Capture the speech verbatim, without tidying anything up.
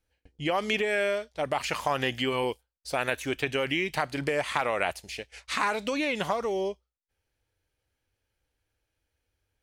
یا میره در بخش خانگی و صنعتی و تجاری تبدیل به حرارت میشه. هر دوی اینها رو